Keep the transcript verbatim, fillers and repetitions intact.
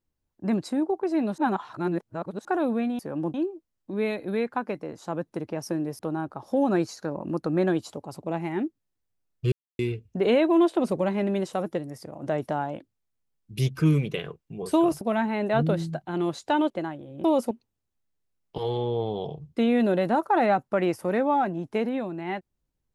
でも中国人の人はなんで、だから私から上にですよ、もう上、上かけて喋ってる気がするんですと、なんか頬の位置とか、もっと目の位置とかそこら辺えー、で、英語の人もそこら辺でみんな喋ってるんですよ、大体。鼻腔みたいなもんですそう、かそこら辺で、うあと下、ん。あの、下のってないそう、そっああ、ていうので、だからやっぱりそれは似てるよね。